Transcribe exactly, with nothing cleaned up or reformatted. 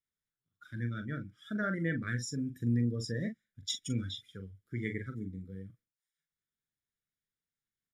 가능하면 하나님의 말씀 듣는 것에 집중하십시오. 그 얘기를 하고 있는 거예요.